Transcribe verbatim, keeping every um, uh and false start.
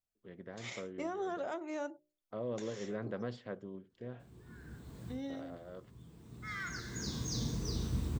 ويا جدعان يا طيب نهار ده. ابيض. اه والله يا جدعان ده مشهد وبتاع. مم. ف-